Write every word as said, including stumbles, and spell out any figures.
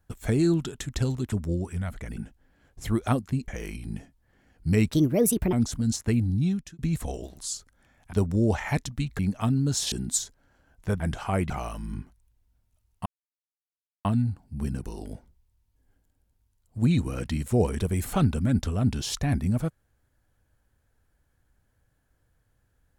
failed to tell the war in Afghanistan throughout the pain, making rosy pronouncements they knew to be false. The war had to be unmissions that and hide harm. Unwinnable. We were devoid of a fundamental understanding of a